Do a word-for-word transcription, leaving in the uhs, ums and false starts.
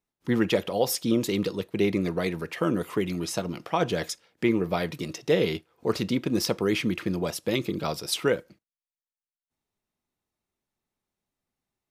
We reject all schemes aimed at liquidating the right of return or creating resettlement projects being revived again today, or to deepen the separation between the West Bank and Gaza Strip.